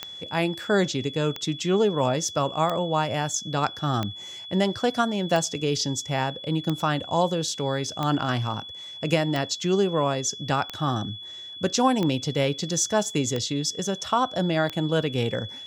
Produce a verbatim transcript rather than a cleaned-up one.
I encourage you to go to Julie Roys, spelled R O Y S dot com, and then click on the Investigations tab, and you can find all those stories on I hop. Again, that's Julie Roys dot com. But joining me today to discuss these issues is a top American litigator,